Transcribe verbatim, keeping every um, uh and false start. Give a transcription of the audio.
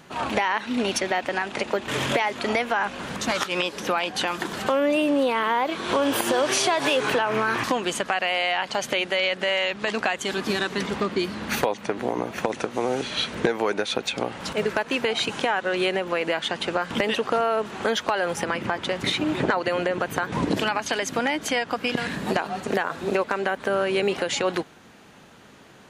Da, niciodată n-am trecut pe altundeva. Ce ai primit tu aici? Un liniar, un suc și o diplomă. Cum vi se pare această idee de educație rutieră pentru copii? Foarte bună, foarte bună. Nevoie de așa ceva. Educative și chiar e nevoie de așa ceva, pentru că în școală nu se mai face și n-au de unde învăța. Dumneavoastră le spuneți copiilor? Da, da. Deocamdată e mică și o duc.